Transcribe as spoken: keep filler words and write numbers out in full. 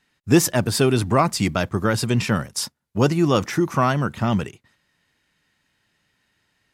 This episode is brought to you by Progressive Insurance. Whether you love true crime or comedy,